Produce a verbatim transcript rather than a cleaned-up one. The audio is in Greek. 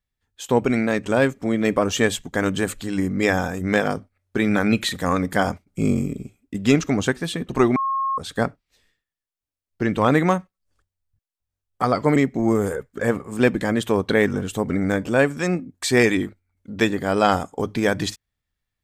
στο Opening Night Live, που είναι η παρουσίαση που κάνει ο Jeff Keighley μία ημέρα πριν ανοίξει κανονικά η, η Gamescom ως έκθεση, το προηγούμενο βασικά πριν το άνοιγμα. Αλλά ακόμη που ε, βλέπει κανείς το trailer στο Opening Night Live, δεν ξέρει δεν και καλά ότι αντίστοιχα